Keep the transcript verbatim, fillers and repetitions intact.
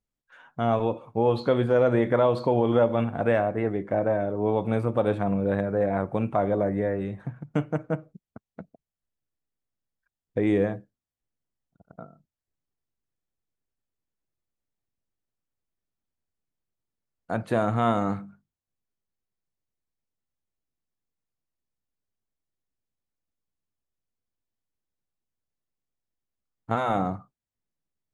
हाँ, वो वो उसका बेचारा देख रहा, उसको बोल रहा अपन, अरे यार ये बेकार है यार, वो अपने से परेशान हो जाए, अरे यार कौन पागल आ गया है ये। सही है। अच्छा हाँ। हाँ